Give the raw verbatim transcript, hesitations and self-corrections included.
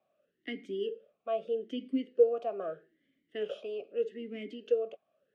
Ydy, mae hi'n digwydd bod yma, felly rydw i wedi dod